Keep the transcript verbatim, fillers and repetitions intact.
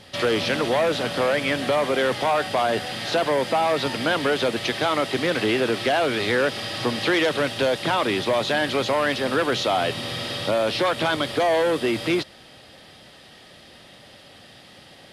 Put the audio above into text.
was occurring in Belvedere Park by several thousand members of the Chicano community that have gathered here from three different uh, counties, Los Angeles, Orange, and Riverside. Uh, a short time ago, the peace